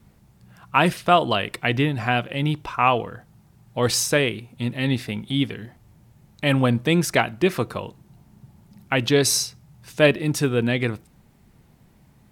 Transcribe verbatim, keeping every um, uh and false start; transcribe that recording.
I felt like I didn't have any power or say in anything either. And when things got difficult, I just fed into the negative